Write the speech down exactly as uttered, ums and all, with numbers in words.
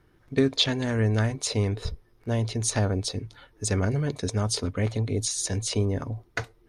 Built January nineteenth, nineteen seventeen, the monument is not celebrating its centennial.